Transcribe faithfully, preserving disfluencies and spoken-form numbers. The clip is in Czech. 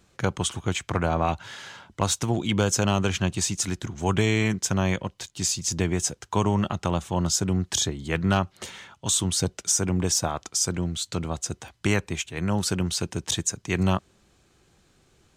Posluchač prodává plastovou I B C nádrž na tisíc litrů vody, cena je od tisíc devět set korun a telefon sedm tři jedna osm sedm sedm sedm jedna dva pět, ještě jednou sedm tři jedna